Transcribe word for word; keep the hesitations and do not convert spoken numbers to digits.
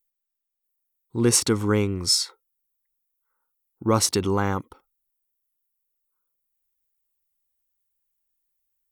List of rings. Rusted lamp.